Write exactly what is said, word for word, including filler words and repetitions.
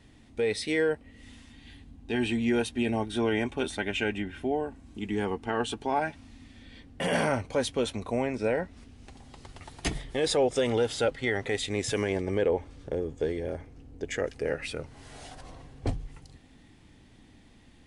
base here. There's your U S B and auxiliary inputs like I showed you before. You do have a power supply. Place to put some coins there. And this whole thing lifts up here in case you need somebody in the middle of the uh, the truck there. So